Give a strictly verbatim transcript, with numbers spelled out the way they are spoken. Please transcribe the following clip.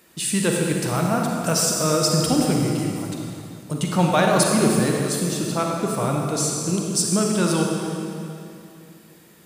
viel dafür getan hat, dass äh, es den Tonfilm gegeben hat. Und die kommen beide aus Bielefeld und das finde ich total abgefahren. Das ist immer wieder so